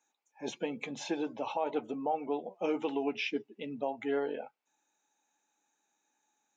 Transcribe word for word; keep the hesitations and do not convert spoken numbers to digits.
has been considered the height of the Mongol overlordship in Bulgaria.